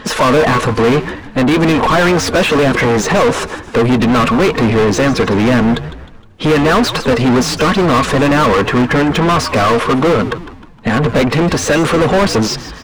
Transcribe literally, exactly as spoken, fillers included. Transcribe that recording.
his father affably, and even inquiring specially after his health, though he did not wait to hear his answer to the end. He announced that he was starting off in an hour to return to Moscow for good, and begged him to send for the horses,